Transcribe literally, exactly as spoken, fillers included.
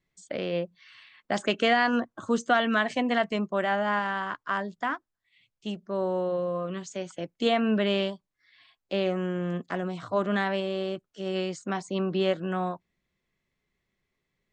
eh, las que quedan justo al margen de la temporada alta, tipo, no sé, septiembre, em, a lo mejor una vez que es más invierno,